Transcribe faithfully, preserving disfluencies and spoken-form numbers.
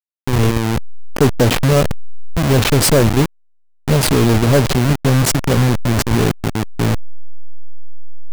e, tek başına yaşasaydı nasıl olurdu? Her şeyi kendisi tanı etmesi gerekiyor.